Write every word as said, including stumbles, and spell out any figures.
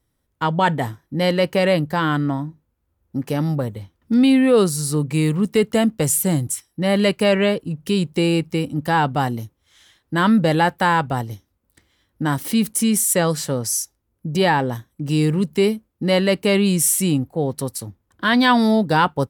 agbada n'elekere nke anọ nke mgbede. Mmiri ozuzo ga-erute ten pasenti n'elekere nke iteghete nke abalị na mbelata abalị, na fifty Celsius dị ala ga-erute n'elekere isii nke ụtụtụ. Anyanwụ ga-apụta